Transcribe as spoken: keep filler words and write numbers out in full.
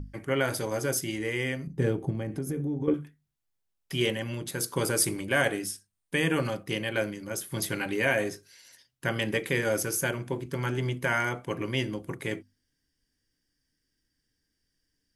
ejemplo, las hojas así de, de documentos de Google tiene muchas cosas similares, pero no tiene las mismas funcionalidades. También de que vas a estar un poquito más limitada por lo mismo, porque